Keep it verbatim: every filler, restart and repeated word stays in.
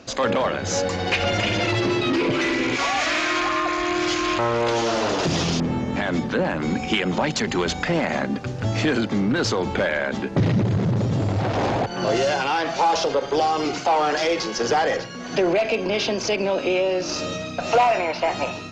For Doris. And then he invites her to his pad, his missile pad. Oh, yeah, and I'm partial to blonde foreign agents, is that it? The recognition signal is... Vladimir sent me.